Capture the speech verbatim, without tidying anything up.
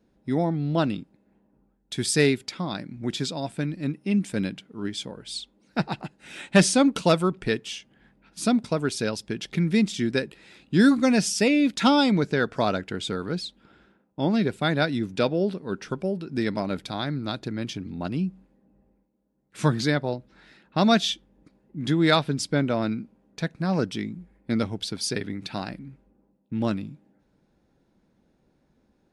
your money to save time, which is often an infinite resource. Has some clever pitch, some clever sales pitch convinced you that you're going to save time with their product or service, only to find out you've doubled or tripled the amount of time, not to mention money? For example, how much do we often spend on technology in the hopes of saving time, money?